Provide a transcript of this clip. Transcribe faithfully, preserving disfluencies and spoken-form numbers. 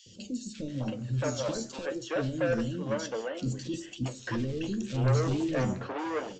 Just started to learn the language. Just speak slowly and clearly.